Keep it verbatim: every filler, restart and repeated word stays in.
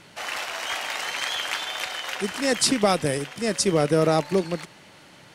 इतनी अच्छी बात है, इतनी अच्छी बात है। और आप लोग मतलब